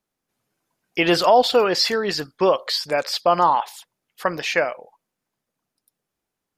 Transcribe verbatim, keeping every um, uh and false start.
It is also a series of books that spun off from the show.